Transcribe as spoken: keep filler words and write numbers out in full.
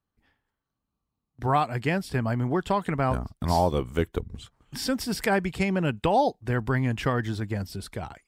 brought against him. I mean, we're talking about yeah, and all the victims. Since this guy became an adult, they're bringing charges against this guy.